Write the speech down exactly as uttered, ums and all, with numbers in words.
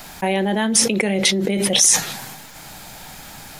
Brian Adams y Gretchen Peters.